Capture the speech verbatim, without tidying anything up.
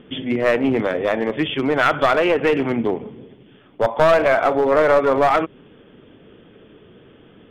يشبهانهما، يعني ما فيش يومين عدوا عليا زي اليومين دول. وقال أبو هريرة رضي الله عنه